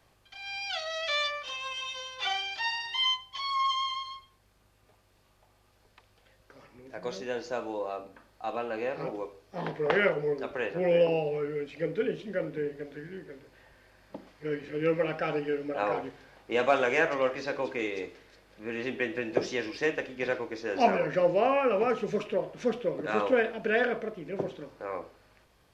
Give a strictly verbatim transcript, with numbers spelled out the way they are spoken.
A cosa dançava abans la guerra o... Après la guerra, molt. Après, après. cinquanta, cinquanta, cinquanta. Salió el Maracari, que era el Maracari. I abans la guerra, allora che sacco che, per esempio, in trentasei o sette, chi che sacco che si dançava? Ah, beh, già va, là va, su Fostrotto, Fostrotto. Après la guerra è partita, Fostrotto.